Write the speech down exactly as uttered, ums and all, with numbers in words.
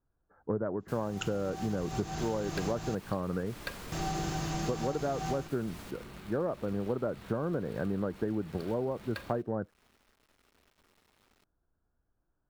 or that we're trying to, you know, destroy the Russian economy. But what about Western Europe? I mean, what about Germany? I mean, like, they would blow up this pipeline.